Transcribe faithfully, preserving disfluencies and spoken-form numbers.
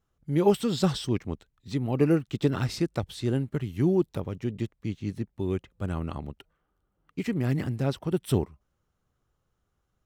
مےٚ اوس نہٕ زانٛہہ سوچمت ز ماڈیولر کچن آسہ تفصیلن پیٹھ یوت توجہ دتھ پیچیدٕ پٲٹھۍ بناونہٕ آمت! یہ چھ میانہ اندازہ کھۄتہٕ ژوٚر۔